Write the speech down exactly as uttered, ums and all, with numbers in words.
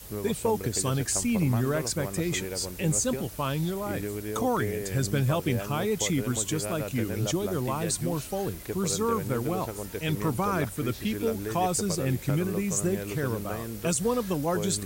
They focus on exceeding your expectations and simplifying your life. Corient has been helping high achievers just like you enjoy their lives more fully, preserve their wealth, and provide for the people, causes, and communities they care about. As one of the largest